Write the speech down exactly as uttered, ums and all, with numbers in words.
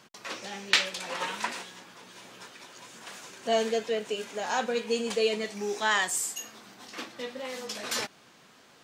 Hanggang twenty-eight lang. Ah, birthday ni Dayanet bukas. Pebrero ba?